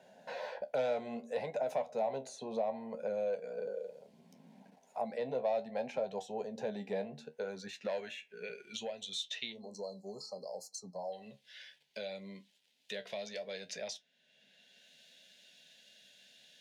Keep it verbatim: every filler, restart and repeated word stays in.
Ähm, hängt einfach damit zusammen, äh, äh, am Ende war die Menschheit doch so intelligent, äh, sich, glaube ich, äh, so ein System und so einen Wohlstand aufzubauen, ähm, der quasi aber jetzt erst